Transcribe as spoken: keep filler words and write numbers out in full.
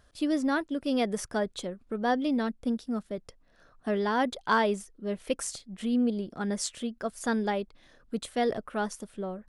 She was not looking at the sculpture, probably not thinking of it. Her large eyes were fixed dreamily on a streak of sunlight which fell across the floor.